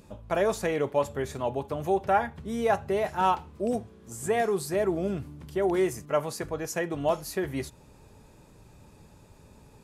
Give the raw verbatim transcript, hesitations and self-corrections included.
Para eu sair, eu posso pressionar o botão voltar e ir até a U zero zero um, que é o exit, para você poder sair do modo de serviço.